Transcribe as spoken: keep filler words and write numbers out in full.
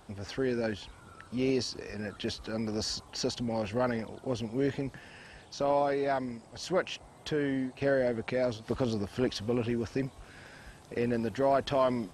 And for three of those years, and it just, under the system I was running, it wasn't working. So I um, switched to carryover cows because of the flexibility with them. And in the dry time,